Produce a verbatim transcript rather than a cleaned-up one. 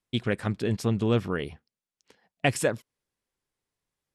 when it comes to insulin delivery, except